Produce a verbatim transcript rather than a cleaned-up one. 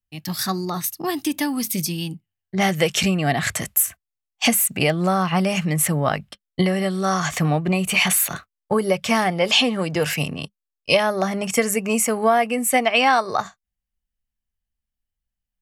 وخلصت وانتي توس تجين. لا تذكريني وانا اختت. حسبي الله عليه من سواق، لولا الله ثم بنيتي حصة، ولا كان للحين هو يدور فيني. يا الله انك ترزقني سواق انسان عيالله.